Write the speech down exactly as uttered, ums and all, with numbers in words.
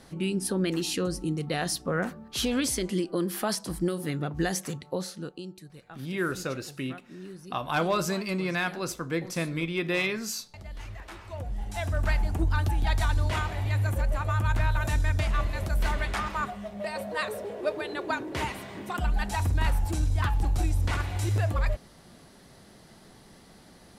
doing so many shows in the diaspora. She recently, on first of November, blasted Oslo into the year, so to speak. Um, I was in Indianapolis for Big Ten Media Days.